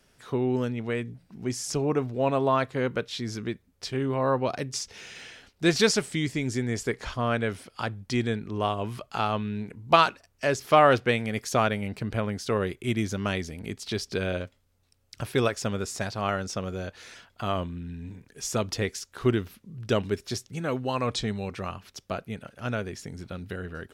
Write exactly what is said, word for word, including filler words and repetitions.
cool, and we we sort of want to like her, but she's a bit too horrible. It's there's just a few things in this that kind of I didn't love. Um, but as far as being an exciting and compelling story, it is amazing. It's just uh, I feel like some of the satire and some of the um, subtext could have done with just, you know, one or two more drafts. But, you know, I know these things are done very, very